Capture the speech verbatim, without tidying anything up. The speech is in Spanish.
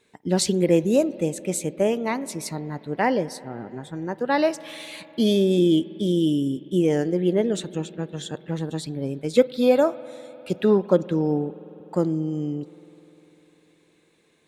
los ingredientes que se tengan, si son naturales o no son naturales, y, y, y de dónde vienen los otros, los, otros, los otros ingredientes. Yo quiero que tú con tu... Con,